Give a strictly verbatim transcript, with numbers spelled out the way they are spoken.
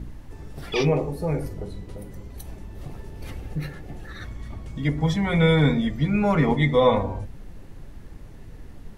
얼마나 속상했을까 진짜. 이게 보시면은 이 윗머리 여기가